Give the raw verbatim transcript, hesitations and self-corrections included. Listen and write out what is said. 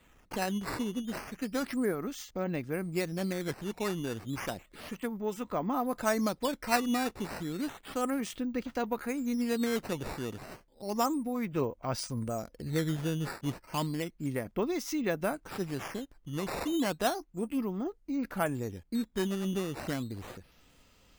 kendisiydi. Biz sütü dökmüyoruz. Örnek veriyorum, yerine meyvesini koymuyoruz misal. Sütün bozuk ama ama kaymak var. Kaymağı kesiyoruz. Sonra üstündeki tabakayı yenilemeye çalışıyoruz. Olan buydu aslında revizyonist bir hamle ile. Dolayısıyla da kısacası Messina da bu durumun ilk halleri. İlk döneminde yaşayan birisi.